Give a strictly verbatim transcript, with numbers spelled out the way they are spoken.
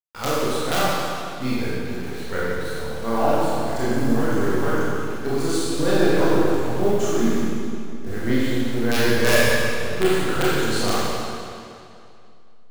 How does it sound? Even to spread itself. No, honestly, it's a murder, murder. It was a splendid odor, a whole tree. It reached into the very bed. It was a